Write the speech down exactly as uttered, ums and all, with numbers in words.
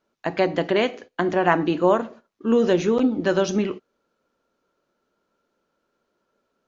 Aquest decret entrarà en vigor l'u de juny de dos mil u.